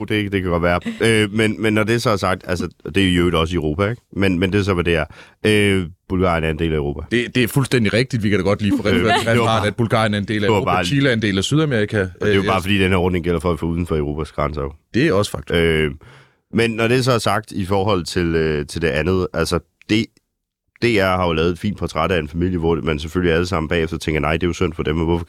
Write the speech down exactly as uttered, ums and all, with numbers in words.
det, det kan godt være. Øh, men, men når det så er sagt, altså, det er jo også i Europa, ikke? Men, men det er så, hvad det er. Øh, Bulgarien er en del af Europa. Det, det er fuldstændig rigtigt. Vi kan da godt lige få refereret, at Bulgarien er en del af Europa. Bare, Chile er en del af Sydamerika. Og det er jo bare, fordi den her ordning gælder for at få uden for Europas grænser. Det er også faktisk. Øh, men når det så er sagt i forhold til, øh, til det andet, altså, det... D R har jo lavet et fint portræt af en familie, hvor man selvfølgelig alle sammen bagefter tænker, nej, det er jo synd for dem, og hvorfor